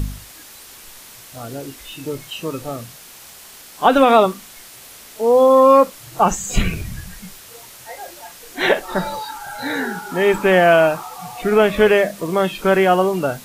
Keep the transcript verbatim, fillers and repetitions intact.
Hala üç kişi dört kişi orada, tamam. Hadi bakalım. Hop. As. Neyse ya. Şuradan şöyle o zaman şu karıyı alalım da.